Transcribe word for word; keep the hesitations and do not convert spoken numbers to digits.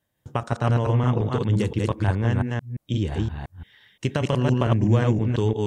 kesepakatan Roma untuk menjadi pegangan, iya, kita perlu panduan untuk